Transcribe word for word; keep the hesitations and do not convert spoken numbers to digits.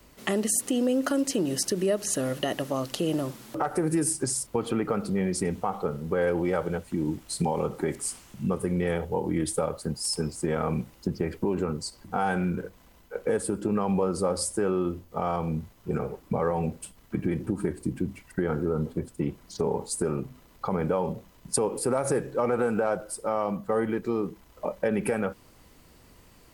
And steaming continues to be observed at the volcano. Activity is, is virtually continuing the same pattern, where we have in a few small earthquakes, nothing near what we used to have since since the um, since the explosions. And S O two numbers are still, um, you know, around between two fifty to three hundred fifty, so still coming down. So, so that's it. Other than that, um, very little, uh, any kind of